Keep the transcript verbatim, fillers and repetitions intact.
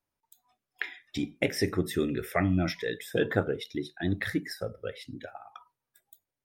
Die Exekution Gefangener stellt völkerrechtlich ein Kriegsverbrechen dar.